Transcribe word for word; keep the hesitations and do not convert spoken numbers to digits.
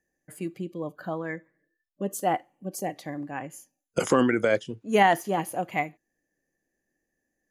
a few people of color. What's that? What's that term, guys? Affirmative action. Yes, yes. Okay.